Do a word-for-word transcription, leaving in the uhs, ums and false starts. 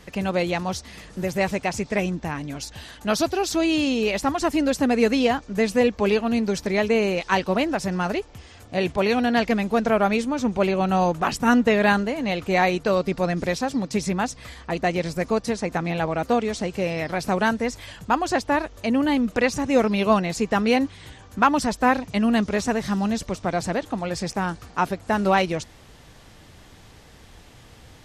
que no veíamos desde hace casi treinta años. Nosotros hoy estamos haciendo este mediodía desde el polígono industrial de Alcobendas, en Madrid. El polígono en el que me encuentro ahora mismo es un polígono bastante grande, en el que hay todo tipo de empresas, muchísimas. Hay talleres de coches, hay también laboratorios, hay que restaurantes. Vamos a estar en una empresa de hormigones y también vamos a estar en una empresa de jamones, pues para saber cómo les está afectando a ellos.